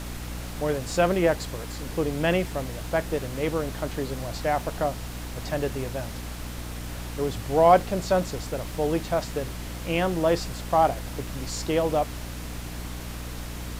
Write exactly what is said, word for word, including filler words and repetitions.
More than seventy experts, including many from the affected and neighboring countries in West Africa, attended the event. There was broad consensus that a fully tested and licensed product that can be scaled up